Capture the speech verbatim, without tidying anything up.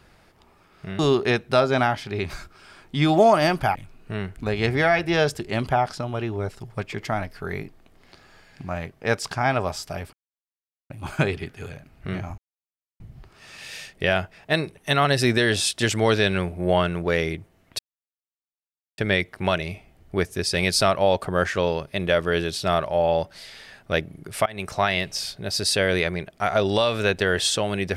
Mm. It doesn't actually, you won't impact. Mm. Like if your idea is to impact somebody with what you're trying to create, like it's kind of a stifling way to do it. Mm. You know? Yeah, and and honestly, there's there's more than one way to, to make money with this thing. It's not all commercial endeavors. It's not all like finding clients necessarily. I mean, I, I love that there are so many different